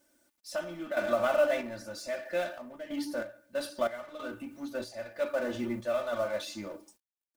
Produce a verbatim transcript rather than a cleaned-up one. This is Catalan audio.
S'ha millorat la barra d'eines de cerca amb una llista desplegable de tipus de cerca per agilitzar la navegació.